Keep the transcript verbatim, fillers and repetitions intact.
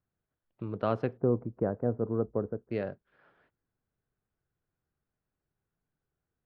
तुम बता सकते हो कि क्या क्या ज़रूरत पड़ सकती है?